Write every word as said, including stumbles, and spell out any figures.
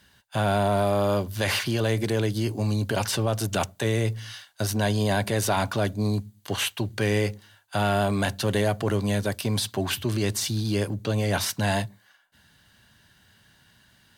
Ve chvíli, kdy lidi umí pracovat s daty, znají nějaké základní postupy, metody a podobně, tak jim spoustu věcí je úplně jasné.